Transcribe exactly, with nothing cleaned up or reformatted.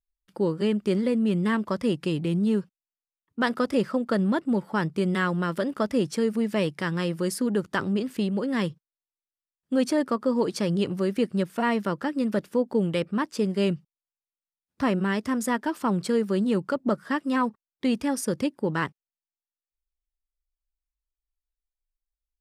của game tiến lên miền Nam có thể kể đến như: bạn có thể không cần mất một khoản tiền nào mà vẫn có thể chơi vui vẻ cả ngày với xu được tặng miễn phí mỗi ngày. Người chơi có cơ hội trải nghiệm với việc nhập vai vào các nhân vật vô cùng đẹp mắt trên game. Thoải mái tham gia các phòng chơi với nhiều cấp bậc khác nhau, tùy theo sở thích của bạn.